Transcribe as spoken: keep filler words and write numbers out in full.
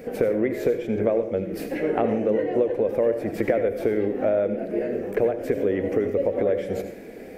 to research and development and the local authority together to um, collectively improve the populations.